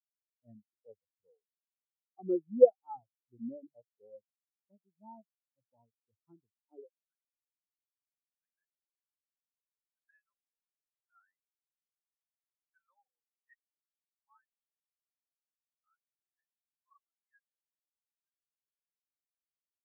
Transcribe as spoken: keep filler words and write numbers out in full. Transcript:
and to overthrow. Amaziah asked the men of God, but what about the hundred thousand?